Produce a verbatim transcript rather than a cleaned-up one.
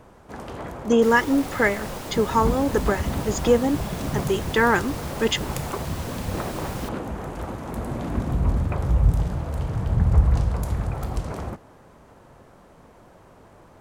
The Latin prayer to hallow the bread is given at the Durham ritual.